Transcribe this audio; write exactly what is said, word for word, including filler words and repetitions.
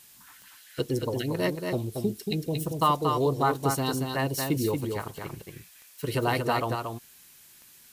Het is belangrijk om goed en comfortabel hoorbaar te zijn tijdens videovergadering. Vergelijk daarom